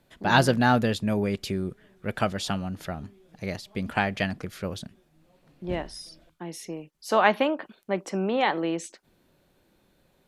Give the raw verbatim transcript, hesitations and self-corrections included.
But mm-hmm. as of now, there's no way to recover someone from, I guess, being cryogenically frozen. Yes, I see. So I think, like, to me at least,